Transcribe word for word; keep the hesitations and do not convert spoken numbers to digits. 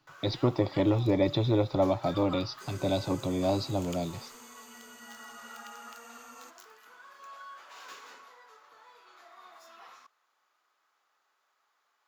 Es proteger los derechos de los trabajadores ante las autoridades laborales.